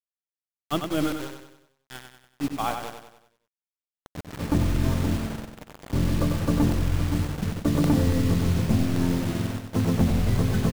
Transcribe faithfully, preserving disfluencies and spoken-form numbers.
unlimited, Bible.